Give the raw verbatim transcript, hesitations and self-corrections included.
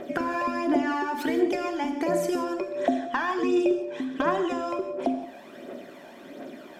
Para frente a la estación, Ali, aló.